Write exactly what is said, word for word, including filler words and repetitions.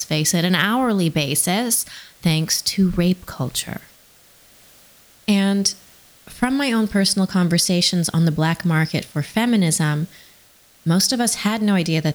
face it, an hourly basis, thanks to rape culture. And from my own personal conversations on the black market for feminism, most of us had no idea that